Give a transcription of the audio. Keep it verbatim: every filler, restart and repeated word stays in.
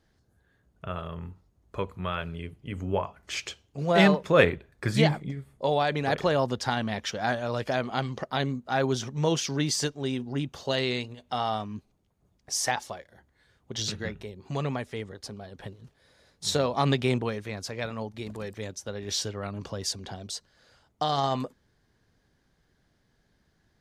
um, Pokemon you've you've watched well, and played? Because yeah. you, you've oh, I mean, played. I play all the time. Actually, I, I like I'm I'm I'm I was most recently replaying um, Sapphire, which is a mm-hmm. great game. One of my favorites, in my opinion. So on the Game Boy Advance, I got an old Game Boy Advance that I just sit around and play sometimes. Um,